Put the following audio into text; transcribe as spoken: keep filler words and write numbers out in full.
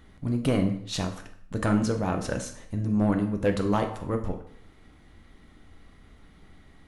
when again, shout, the guns arouse us in the morning with their delightful report.